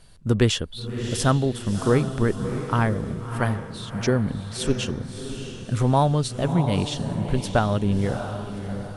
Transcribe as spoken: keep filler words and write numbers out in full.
The bishops, assembled from Great Britain, Ireland, France, Germany, Switzerland, and from almost every nation and principality in Europe,